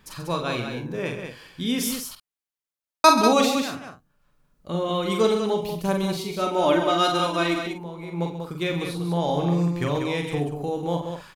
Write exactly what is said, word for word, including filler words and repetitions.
사과가 있는데 이 사과가 무엇이냐? 어 이거는 뭐 비타민 C가 뭐 얼마가 들어가 있고 뭐, 뭐 그게 무슨 뭐 어느 병에 좋고 뭐